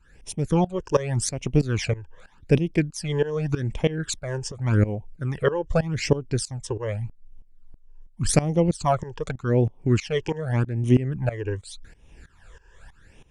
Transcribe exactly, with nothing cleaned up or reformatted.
Smith Oldwick lay in such a position that he could see nearly the entire expanse of meadow and the aeroplane a short distance away. Usanga was talking to the girl, who was shaking her head in vehement negatives.